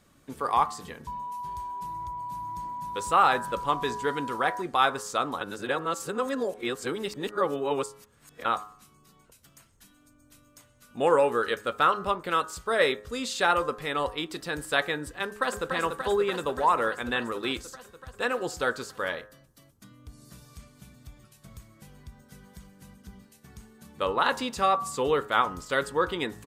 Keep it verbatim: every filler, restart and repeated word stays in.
for oxygen. Besides, the pump is driven directly by the sunlight. Moreover, if the fountain pump cannot spray, please shadow the panel eight to ten seconds and press the panel fully into the water and then release. Then it will start to spray. The Lati-topped solar fountain starts working in